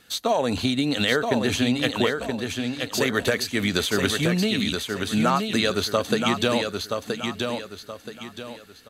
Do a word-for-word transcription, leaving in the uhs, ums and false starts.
Installing heating and air conditioning and air conditioning. SaberTechs give you the service you need, not the other stuff that you don't.